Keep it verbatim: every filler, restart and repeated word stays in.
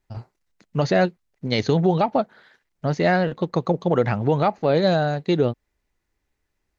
Nó sẽ nhảy xuống vuông góc á, nó sẽ có có, có có một đường thẳng vuông góc với ờ, cái đường